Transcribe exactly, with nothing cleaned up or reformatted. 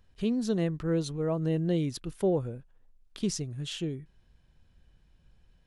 Kings and emperors were on their knees before her, kissing her shoe.